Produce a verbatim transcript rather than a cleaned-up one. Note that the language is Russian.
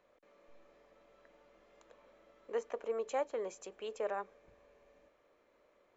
достопримечательности питера